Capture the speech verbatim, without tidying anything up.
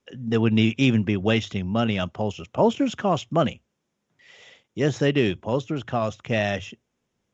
they wouldn't even be wasting money on posters. Posters cost money. Yes, they do. Posters cost cash.